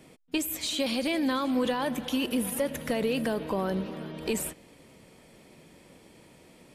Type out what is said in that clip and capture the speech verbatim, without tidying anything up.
इस शहरे नामुराद की इज्जत करेगा कौन? इस